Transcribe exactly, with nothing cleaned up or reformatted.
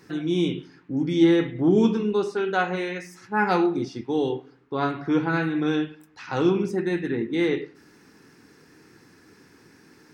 하나님이 우리의 모든 것을 다해 사랑하고 계시고 또한 그 하나님을 다음 세대들에게